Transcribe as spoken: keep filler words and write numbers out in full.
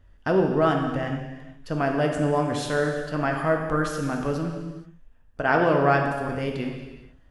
I will run, then, till my legs no longer serve, till my heart bursts in my bosom. But I will arrive before they do.